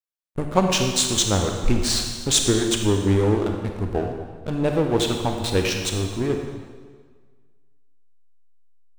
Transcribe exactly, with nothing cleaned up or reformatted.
Her conscience was now at peace, her spirits were real and equable, and never was her conversation so agreeable.